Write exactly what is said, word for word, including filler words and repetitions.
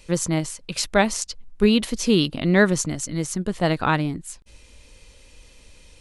nervousness expressed breed fatigue and nervousness in his sympathetic audience.